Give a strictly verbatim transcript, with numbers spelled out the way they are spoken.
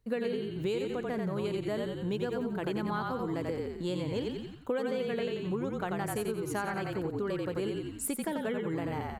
வேறுபட்ட நோயறிதல் மிகவும் கடினமாக உள்ளது. ஏனெனில் குழந்தைகளை முழு கண்ணசைவு விசாரணைக்கு ஒத்துழைப்பதில் சிக்கல்கள் உள்ளன.